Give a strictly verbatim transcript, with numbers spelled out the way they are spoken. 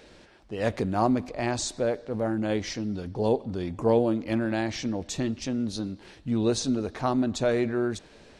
the economic aspect of our nation, the, glo- the growing international tensions, and you listen to the commentators,